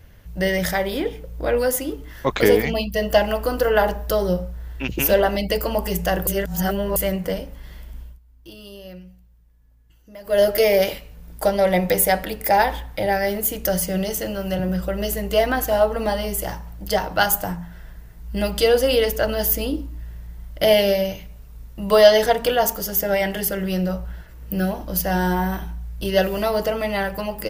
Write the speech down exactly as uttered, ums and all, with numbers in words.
de dejar ir o algo así. Ok. O sea, como intentar no controlar todo y Ujú. solamente como que estar presente. Y me acuerdo que cuando la empecé a aplicar era en situaciones en donde a lo mejor me sentía demasiado abrumada y decía, ya, basta, no quiero seguir estando así, eh, voy a dejar que las cosas se vayan resolviendo, ¿no? O sea, y de alguna u otra manera como que